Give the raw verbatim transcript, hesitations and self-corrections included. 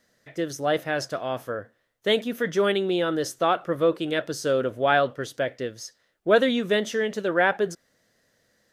life has to offer. Thank you for joining me on this thought-provoking episode of Wild Perspectives. Whether you venture into the rapids